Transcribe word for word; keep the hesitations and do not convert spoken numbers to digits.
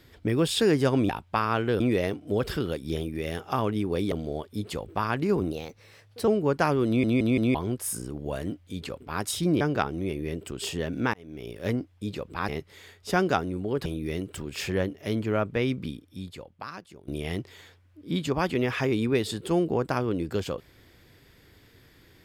美国社交迷芭乐名媛模特演员奥利维亚摩一九八六年，中国大陆女女女女王子文一九八七年，香港女演员主持人麦美恩一九八年，香港女模特演员主持人 Angelababy 一九八九年，一九八九年还有一位是中国大陆女歌手